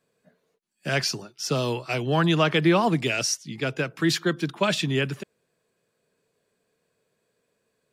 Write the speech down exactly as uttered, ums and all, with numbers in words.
Excellent. So I warn you, like I do all the guests, you got that pre-scripted question you had to think.